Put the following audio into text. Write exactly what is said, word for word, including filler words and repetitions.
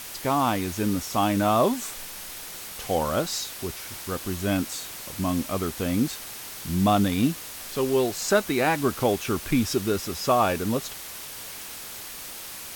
Sky is in the sign of Taurus, which represents, among other things, money. So we'll set the agriculture piece of this aside, and let's